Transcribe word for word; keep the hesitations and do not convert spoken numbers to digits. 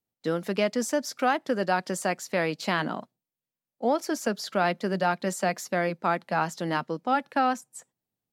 Don't forget to subscribe to the Doctor Sexfairy channel. Also subscribe to the Doctor Sexfairy podcast on Apple Podcasts,